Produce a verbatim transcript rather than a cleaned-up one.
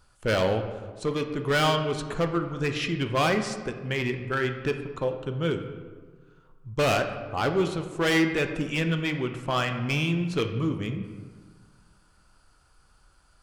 fell so that the ground was covered with a sheet of ice that made it very difficult to move. But I was afraid that the enemy would find means of moving